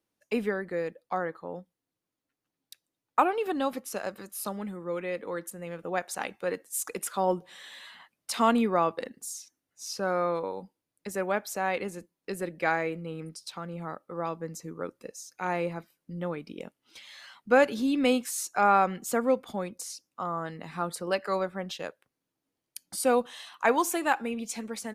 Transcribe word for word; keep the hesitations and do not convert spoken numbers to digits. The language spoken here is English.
a very good article. I don't even know if it's a, if it's someone who wrote it or it's the name of the website, but it's it's called Tony Robbins. So is it a website? Is it is it a guy named Tony Har- Robbins who wrote this? I have no idea. But he makes um, several points on how to let go of a friendship. So I will say that maybe ten percent